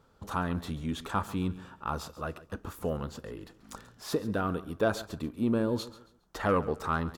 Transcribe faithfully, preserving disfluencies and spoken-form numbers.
time to use caffeine as like a performance aid. Sitting down at your desk to do emails, terrible time